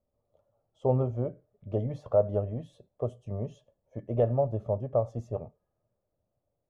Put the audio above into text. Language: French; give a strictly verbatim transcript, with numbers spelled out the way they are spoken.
Son neveu, Gaius Rabirius Postumus, fut également défendu par Cicéron.